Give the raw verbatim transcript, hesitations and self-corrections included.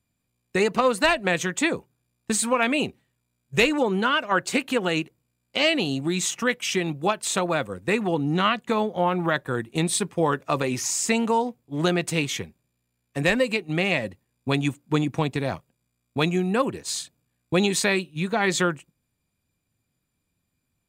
They oppose that measure, too. This is what I mean. They will not articulate any restriction whatsoever. They will not go on record in support of a single limitation. And then they get mad when you when you point it out, when you notice, when you say, you guys are